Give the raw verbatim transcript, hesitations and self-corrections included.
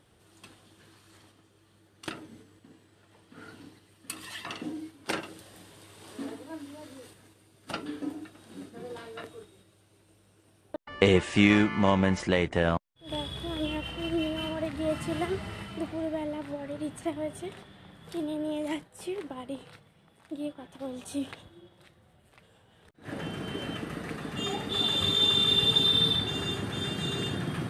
A few moments later. দেখো আমি এখন নিয়ে গিয়েছিলাম দুপুরবেলা, বড়ের ইচ্ছা হয়েছে কিনে নিয়ে যাচ্ছি, বাড়ি গিয়ে কথা বলছি।